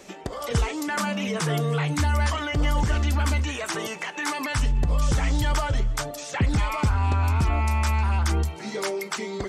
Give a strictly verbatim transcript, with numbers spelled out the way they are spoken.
Line already, you sing line already. Only you got the remedy, you say you got the remedy. Shine your body, shine your body. Be your own king.